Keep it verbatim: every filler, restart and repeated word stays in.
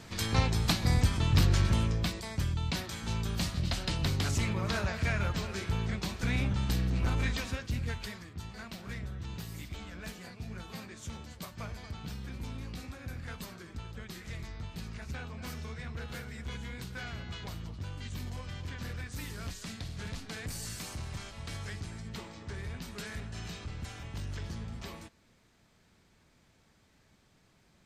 Nací en Guadalajara, donde yo encontré una preciosa chica que me enamoré. Viví en la llanura donde sus papás tenían una granja donde yo llegué. Cansado, muerto de hambre, perdido yo estaba cuando y su voz que me decía así: ven, ven, ven, ven, ven, ven.